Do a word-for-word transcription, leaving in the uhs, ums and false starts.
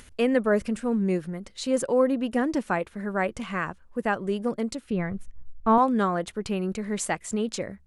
In the birth control movement, she has already begun to fight for her right to have, without legal interference, all knowledge pertaining to her sex nature.